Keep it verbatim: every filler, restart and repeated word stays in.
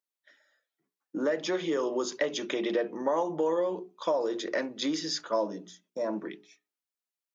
Ledger-Hill was educated at Marlborough College and Jesus College, Cambridge.